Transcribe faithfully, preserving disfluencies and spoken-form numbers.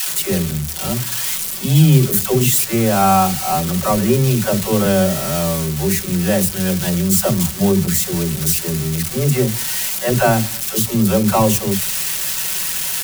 И в том числе о, о направлении, которое, в общем, является, наверное, одним из самых модных сегодня в исследованиях медиа. Это то, что мы называем cultural